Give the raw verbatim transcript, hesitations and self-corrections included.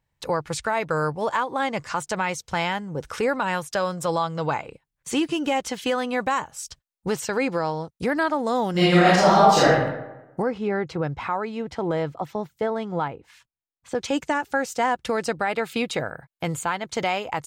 or prescriber will outline a customized plan with clear milestones along the way, so you can get to feeling your best. With Cerebral, you're not alone in your mental health journey. We're here to empower you to live a fulfilling life. So take that first step towards a brighter future and sign up today at